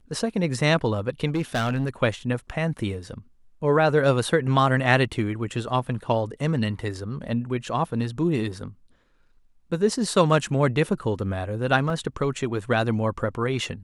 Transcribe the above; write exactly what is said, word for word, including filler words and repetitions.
The second example of it can be found in the question of pantheism, or rather of a certain modern attitude which is often called immanentism and which often is Buddhism. But this is so much more difficult a matter that I must approach it with rather more preparation.